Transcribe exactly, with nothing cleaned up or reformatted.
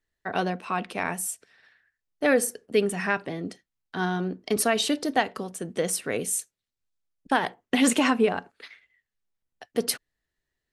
our other podcasts, there was things that happened. Um, and so I shifted that goal to this race. But there's a caveat. Between